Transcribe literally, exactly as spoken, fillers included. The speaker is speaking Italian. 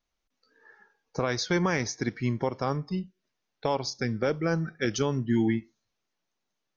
Tra i suoi maestri più importanti, Thorstein Veblen e John Dewey.